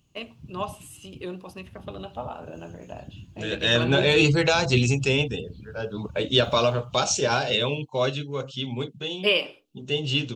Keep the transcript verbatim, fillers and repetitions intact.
É, nossa, se, eu não posso nem ficar falando a palavra, na verdade. Ainda bem É, que é, ela não, não é é viu. verdade, eles entendem. É verdade. E a palavra passear é um código aqui muito bem É, entendido.